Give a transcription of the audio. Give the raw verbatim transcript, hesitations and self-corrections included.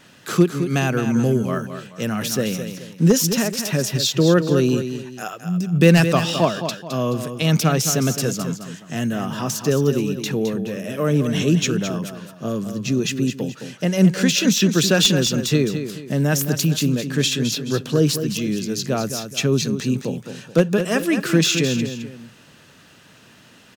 couldn't matter more in our saying. This text has historically uh, been at the heart of anti-Semitism and uh, hostility toward, or even hatred of, of the Jewish people. And, and Christian supersessionism, too. And that's the teaching that Christians replace the Jews as God's chosen people. But, but every Christian